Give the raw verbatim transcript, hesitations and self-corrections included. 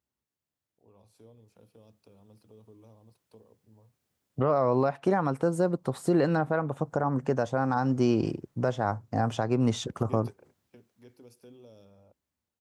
والعصيان ومش عارف ايه، وقعدت عملت الرياضة كلها وعملت الطرقة بالمرة. رائع والله، احكي لي عملتها ازاي بالتفصيل، لان انا فعلا بفكر اعمل كده عشان انا عندي بشعة، يعني مش عاجبني الشكل خالص. جبت جبت باستيل